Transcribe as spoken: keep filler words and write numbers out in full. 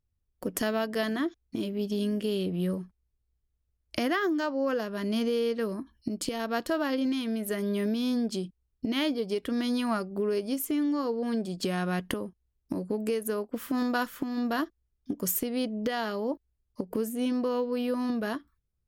kutabagana n'ebiringa ebyo. Era nga bw'olaba ne leero nti abato balina emizannyo mingi n'egyo gye tumenye waggulu egisinga obungi gy'abato, okugeza okufumbafumba, nkusibiddaawo, okuzimba obuyumba,